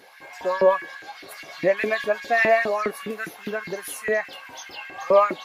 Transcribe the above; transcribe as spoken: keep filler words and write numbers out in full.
तो दिल्ली में चलते हैं और सुंदर सुंदर दृश्य और